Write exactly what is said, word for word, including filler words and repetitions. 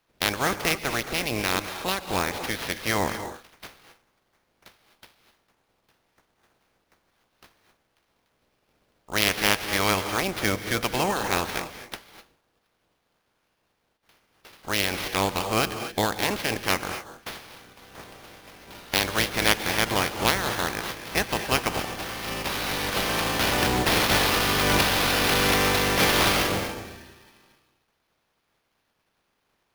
and rotate the retaining knob clockwise to secure. Reattach the oil drain tube to the blower housing. Reinstall the hood or engine cover. And reconnect the headlight wire harness, if applicable.